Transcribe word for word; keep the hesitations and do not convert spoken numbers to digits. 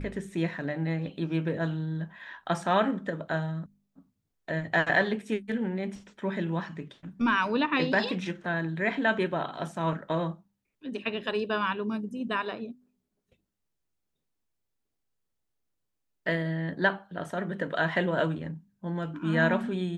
كانت السياحة، لأن بيبقى الأسعار بتبقى أقل كتير من إن أنت تروحي لوحدك يعني. معقولة حقيقي؟ الباكج بتاع الرحلة بيبقى أسعار اه دي حاجة غريبة، معلومة جديدة عليا. آه، لا الأسعار بتبقى حلوة قوي يعني، هما اه بيعرفوا